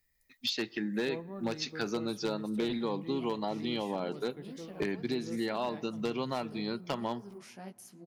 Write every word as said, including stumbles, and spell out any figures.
bir şekilde maçı kazanacağının belli olduğu Ronaldinho vardı. Ee, Brezilya'ya aldığında Ronaldinho tamam